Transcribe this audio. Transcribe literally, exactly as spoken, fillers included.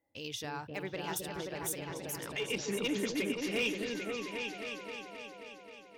Asia. Everybody has to. Everybody has to. It's an interesting take.